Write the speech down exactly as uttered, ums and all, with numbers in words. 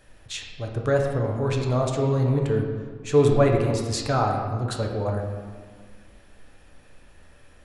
which, like the breath from a horse's nostril in winter, shows white against the sky and looks like water.